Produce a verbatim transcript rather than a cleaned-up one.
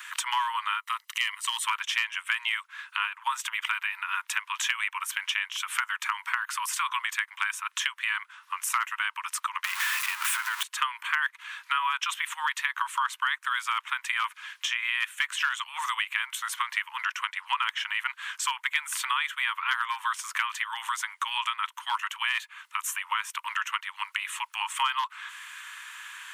tomorrow, and uh, that game has also had a change of venue. Uh, it was to be played in uh, Temple Tui, but it's been changed to Feathertown Park, so it's still going to be taking place at two p.m. on Saturday, but it's going to be in Feathertown Park. Now, uh, just before we take our first break, there is uh, plenty of G A A fixtures over the weekend. There's plenty of under twenty-one action even. So it begins tonight. We have Aherlow versus Galtee Rovers in Golden at quarter to eight. That's the West under twenty-one B football final.